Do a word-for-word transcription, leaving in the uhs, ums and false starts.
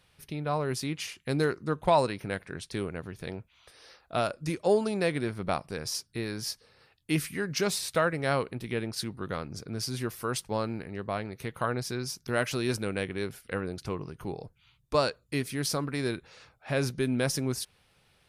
fifteen dollars each, and they're they're quality connectors too and everything. Uh, the only negative about this is if you're just starting out into getting super guns and this is your first one and you're buying the kick harnesses, there actually is no negative. Everything's totally cool. But if you're somebody that has been messing with